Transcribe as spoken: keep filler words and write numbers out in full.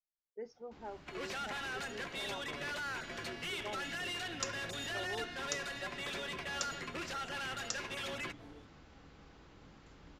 This will help you.